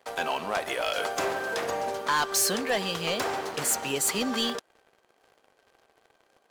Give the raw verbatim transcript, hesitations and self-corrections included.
and on radio. आप सुन रहे हैं एस बी एस हिंदी।